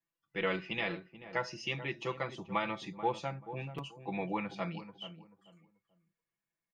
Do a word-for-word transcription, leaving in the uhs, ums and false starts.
Pero al final, casi siempre chocan sus manos y posan juntos como buenos amigos.